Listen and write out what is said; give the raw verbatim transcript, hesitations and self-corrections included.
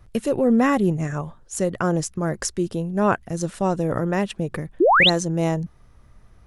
"If it were Mattie now," said honest Mark, speaking not as a father or matchmaker, but as a man.